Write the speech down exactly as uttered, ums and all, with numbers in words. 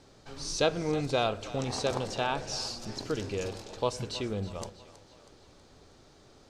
Seven wounds out of twenty-seven attacks. It's pretty good, plus the two invuln.